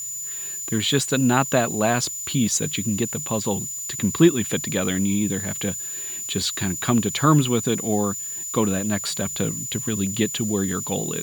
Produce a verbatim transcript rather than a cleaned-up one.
There's just a, not that last piece that you can get the puzzle to completely fit together, and you either have to just kind of come to terms with it or go to that next step to, to really get to where your goal is.